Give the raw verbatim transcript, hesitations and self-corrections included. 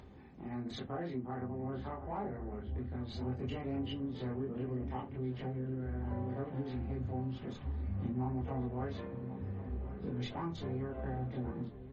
And the surprising part of it was how quiet it was, because with the jet engines, uh, we were able to talk to each other uh, without using headphones, just in normal tone of voice. The response of the aircraft and